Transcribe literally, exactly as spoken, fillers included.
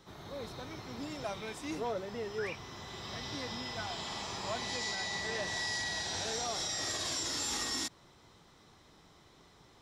Oh, it's coming to me lah, bro. See? Bro, let me at you. Nanti at me lah. One thing lah. Yes. There you go.